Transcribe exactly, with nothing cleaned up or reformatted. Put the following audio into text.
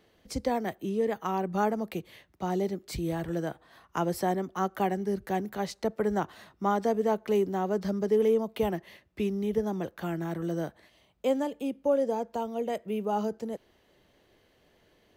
ാണ് ഈ ഒരു ആർഭാടമൊക്കെ പലരും ചെയ്യാറുള്ളത്. അവസാനം ആ കടം തീർക്കാൻ കഷ്ടപ്പെടുന്ന മാതാപിതാക്കളെയും നവദമ്പതികളെയും ഒക്കെയാണ് പിന്നീട് നമ്മൾ കാണാറുള്ളത്. എന്നാൽ ഇപ്പോൾ ഇതാ തങ്ങളുടെ വിവാഹത്തിന്